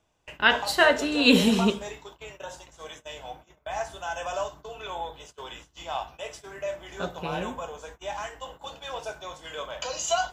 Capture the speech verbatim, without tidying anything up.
अच्छा जी। मेरी खुद की इंटरेस्टिंग स्टोरीज नहीं होंगी, मैं सुनाने वाला हूँ तुम लोगों की स्टोरीज। जी हाँ, नेक्स्ट स्टोरी टाइम वीडियो तुम्हारे ऊपर हो सकती है एंड तुम खुद भी हो सकते हो उस वीडियो में।